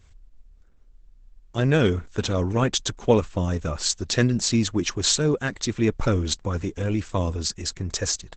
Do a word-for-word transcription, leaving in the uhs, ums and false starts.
I know that our right to qualify thus the tendencies which were so actively opposed by the early fathers is contested.